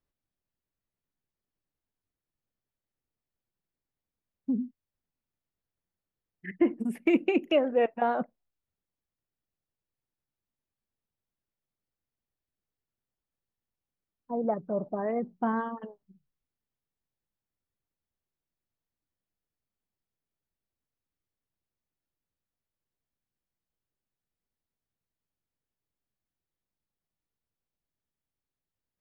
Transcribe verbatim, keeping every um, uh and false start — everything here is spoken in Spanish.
Sí, es verdad. Ay, la torta de pan.